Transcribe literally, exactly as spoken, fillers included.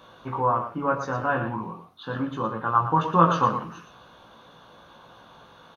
ekoa aktibatzea da helburua, zerbitzuak eta lanpostuak sortuz.